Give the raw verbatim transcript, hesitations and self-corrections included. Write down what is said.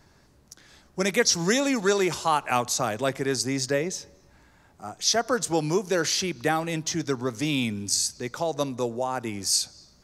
When it gets really, really hot outside, like it is these days, uh, shepherds will move their sheep down into the ravines. They call them the wadis.